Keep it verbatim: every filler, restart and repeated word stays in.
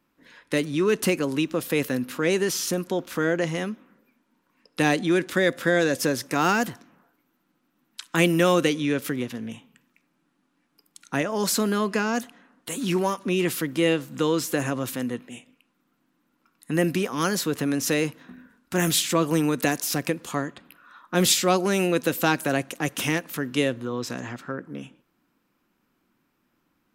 that you would take a leap of faith and pray this simple prayer to him, that you would pray a prayer that says, God, I know that you have forgiven me. I also know, God, that you want me to forgive those that have offended me. And then be honest with him and say, but I'm struggling with that second part. I'm struggling with the fact that I, I can't forgive those that have hurt me.